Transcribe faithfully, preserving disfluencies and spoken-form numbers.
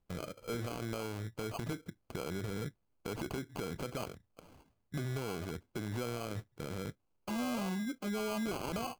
Đừng ngờ từng ra ai. Ờ, anh đâu làm nữa đó.